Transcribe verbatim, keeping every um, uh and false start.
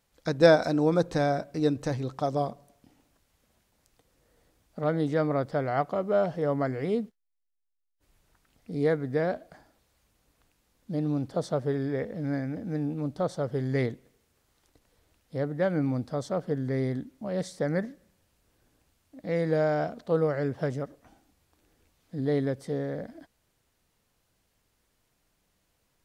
أداء، ومتى ينتهي القضاء؟ رمي جمرة العقبة يوم العيد يبدأ من منتصف من منتصف الليل يبدأ من منتصف الليل ويستمر إلى طلوع الفجر ليلة